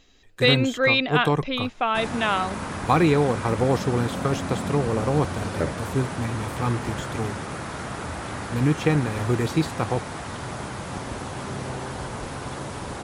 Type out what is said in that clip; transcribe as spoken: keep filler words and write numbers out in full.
Thin green at P five now. Varje år har vårsolens första strålar återvänt och fyllt mig med framtidstro. Men nu känner jag hur det sista hopp